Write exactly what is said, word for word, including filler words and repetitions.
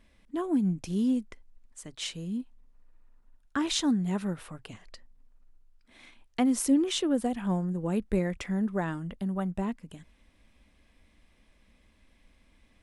"No, indeed," said she. "I shall never forget." And as soon as she was at home, the White Bear turned round and went back again.